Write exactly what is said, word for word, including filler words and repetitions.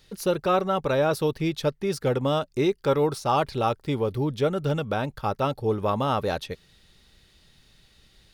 સરકારના પ્રયાસોથી છત્તીસગઢમાં એક કરોડ સાઈઠ લાખથી વધુ જન ધન બેંક ખાતાં ખોલવામાં આવ્યા છે.